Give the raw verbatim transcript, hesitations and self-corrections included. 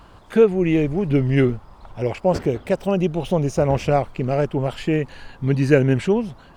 Que vouliez-vous de mieux? Alors je pense que quatre-vingt-dix pour cent des salles en char qui m'arrêtent au marché me disaient la même chose.